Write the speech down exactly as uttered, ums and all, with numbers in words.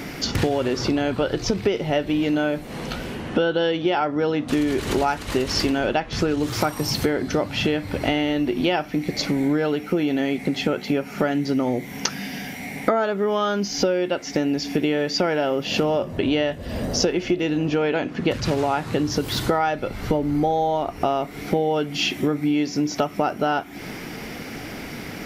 for this, you know, but it's a bit heavy, you know. But uh, yeah, I really do like this, you know. It actually looks like a spirit dropship, and yeah, I think it's really cool, you know. You can show it to your friends and all. Alright everyone, so that's the end of this video. Sorry that it was short, but yeah, so if you did enjoy, don't forget to like and subscribe for more uh, Forge reviews and stuff like that.